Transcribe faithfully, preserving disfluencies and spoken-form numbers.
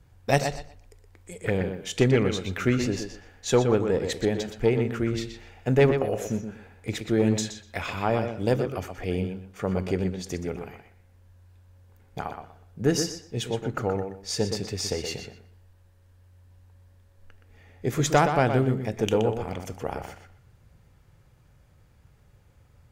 that uh, stimulus increases, so will the experience of pain increase, and they will often experience a higher level of pain from a given stimuli. Now, this is what we call sensitization. If we start by looking at the lower part of the graph,